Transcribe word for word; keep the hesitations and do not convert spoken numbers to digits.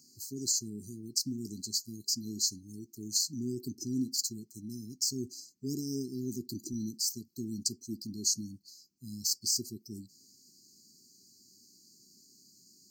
before the show how it's more than just vaccination, right? There's more components to it than that. So what are all the components that go into preconditioning uh, specifically?